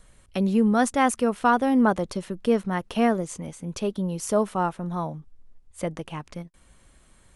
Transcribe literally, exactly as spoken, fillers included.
And you must ask your father and mother to forgive my carelessness in taking you so far from home," said the captain.